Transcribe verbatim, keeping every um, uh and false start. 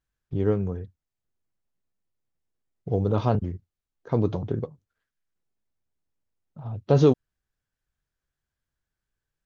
你认为我们的汉语看不懂，对吧？啊，但是